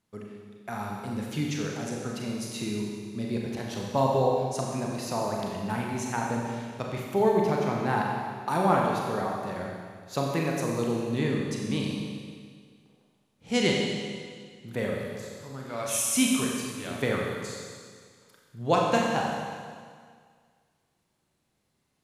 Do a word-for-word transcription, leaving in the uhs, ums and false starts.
um, in the future as it pertains to maybe a potential bubble, something that we saw like in the nineties happen. But before we touch on that, I want to just throw out there something that's a little new to me. Hidden variants. Oh my gosh. Secret yeah. variants. What the hell